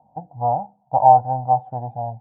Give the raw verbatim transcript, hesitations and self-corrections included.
Well, the ordering of Swedish